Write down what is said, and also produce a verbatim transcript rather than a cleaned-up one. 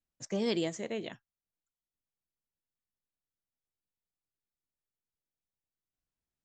Es que debería ser ella.